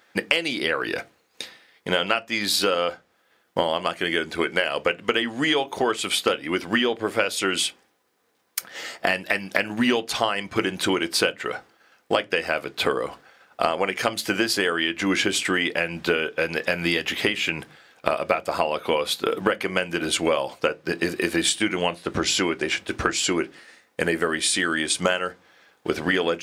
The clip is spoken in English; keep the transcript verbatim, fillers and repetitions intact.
in any area. You know, not these, uh, well, I'm not going to get into it now, but but a real course of study with real professors and, and, and real time put into it, et cetera, like they have at Touro. Uh, when it comes to this area, Jewish history and uh, and and the education uh, about the Holocaust, uh, recommended as well. That if, if a student wants to pursue it, they should pursue it in a very serious manner with real education.